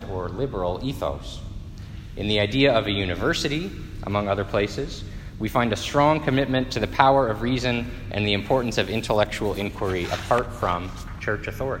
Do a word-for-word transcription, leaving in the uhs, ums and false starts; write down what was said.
or liberal ethos. In the idea of a university, among other places, we find a strong commitment to the power of reason and the importance of intellectual inquiry apart from church authority.